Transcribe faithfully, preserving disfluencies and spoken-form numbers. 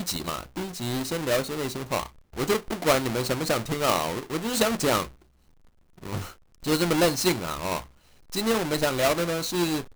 集嘛，第一集先聊一些内心话，我就不管你们想不想听啊，我我就是想讲，嗯，就这么任性啊哦。今天我们想聊的呢是